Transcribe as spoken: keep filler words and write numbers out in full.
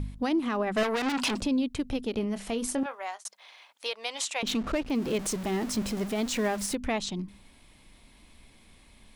When, however, women continued to picket in the face of arrest, the administration quickened its advance into the venture of suppression.